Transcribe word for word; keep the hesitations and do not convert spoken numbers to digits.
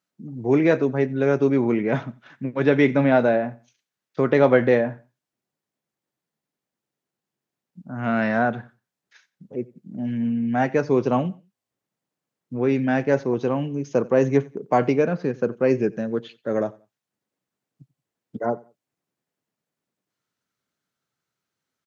भूल गया तू भाई, लगा तू भी भूल गया। मुझे अभी एकदम याद आया। छोटे का बर्थडे है। हाँ यार। एक, हम्म, मैं क्या सोच रहा हूँ, वही मैं क्या सोच रहा हूँ, सरप्राइज गिफ्ट पार्टी करें, उसे सरप्राइज देते हैं कुछ तगड़ा। यार